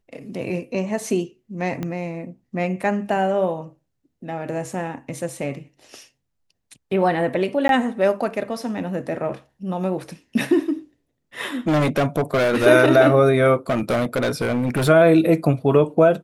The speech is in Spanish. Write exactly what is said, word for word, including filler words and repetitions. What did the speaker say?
de- es así, me, me, me ha encantado, la verdad, esa, esa serie. Y bueno, de películas veo cualquier cosa menos de terror, no me gusta. A mí tampoco, la verdad, la odio con todo mi corazón. Incluso el, el Conjuro cuarto